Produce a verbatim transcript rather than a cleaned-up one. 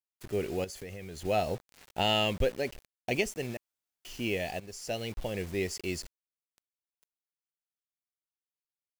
difficult it was for him as well. Um, but like, I guess the here and the selling point of this is